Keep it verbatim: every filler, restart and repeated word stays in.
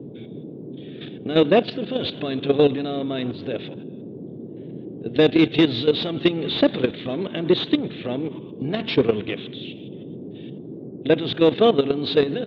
Now, that's the first point to hold in our minds, therefore, that it is uh, something separate from and distinct from natural gifts. Let us go further and say this.